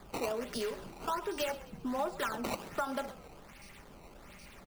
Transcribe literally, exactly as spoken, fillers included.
share with you how to get more plants from the